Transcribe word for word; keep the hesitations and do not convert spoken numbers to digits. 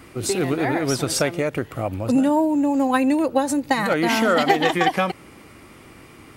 It was, it, it was a psychiatric problem, wasn't it? No, no, no. I knew it wasn't that. Are you uh, sure? I mean, if you'd come.